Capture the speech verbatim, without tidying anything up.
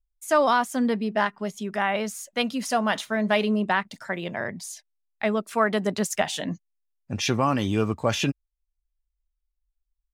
So awesome to be back with you guys. Thank you so much for inviting me back to Cardia Nerds. I look forward to the discussion. And Shivani, you have a question?